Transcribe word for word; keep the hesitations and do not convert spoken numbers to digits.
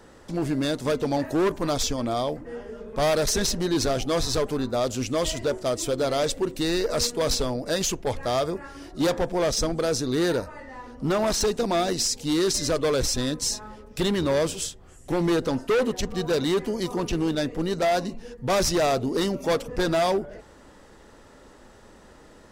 O movimento vai tomar um corpo nacional para sensibilizar as nossas autoridades, os nossos deputados federais, porque a situação é insuportável e a população brasileira não aceita mais que esses adolescentes criminosos cometam todo tipo de delito e continuem na impunidade, baseado em um Código Penal